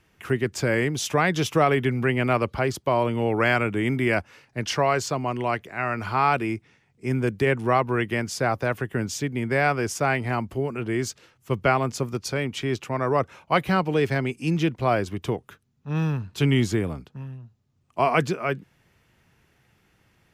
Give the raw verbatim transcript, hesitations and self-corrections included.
cricket team. Strange Australia didn't bring another pace bowling all-rounder to India and try someone like Aaron Hardy in the dead rubber against South Africa and Sydney. Now they're saying how important it is for balance of the team. Cheers, Toronto Rod. I can't believe how many injured players we took mm. to New Zealand. Mm. I, I, I